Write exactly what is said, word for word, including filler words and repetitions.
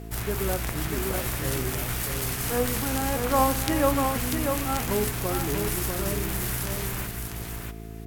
Good luck to you, I say. And when I cross the ocean, I hope I live.